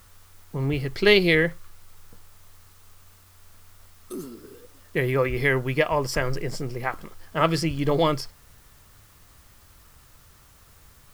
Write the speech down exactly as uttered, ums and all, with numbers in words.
when we hit play here, there you go, you hear we get all the sounds instantly happening. And obviously you don't want